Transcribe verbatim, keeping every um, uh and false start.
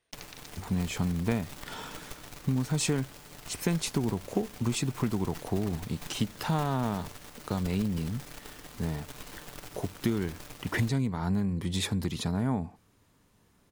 보내주셨는데, 뭐 사실 십 센티미터도 그렇고 루시드 폴도 그렇고 이 기타가 메인인 네, 곡들이 굉장히 많은 뮤지션들이잖아요.